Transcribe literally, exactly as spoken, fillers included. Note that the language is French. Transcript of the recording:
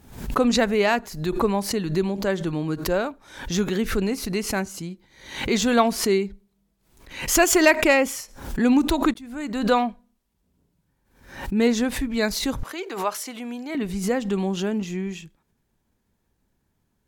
Comme j'avais hâte de commencer le démontage de mon moteur, je griffonnais ce dessin-ci. Et je lançais. « Ça, c'est la caisse. Le mouton que tu veux est dedans. » Mais je fus bien surpris de voir s'illuminer le visage de mon jeune juge.